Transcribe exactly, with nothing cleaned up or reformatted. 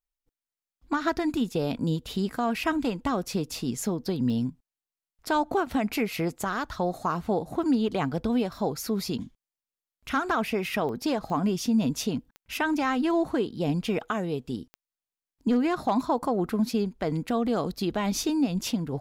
曼哈顿地检拟提高商店盗窃起诉罪名，遭惯犯致使砸头华父昏迷两个多月后苏醒。长岛市首届黄历新年庆，商家优惠延至二月底。纽约皇后购物中心本周六举办新年庆祝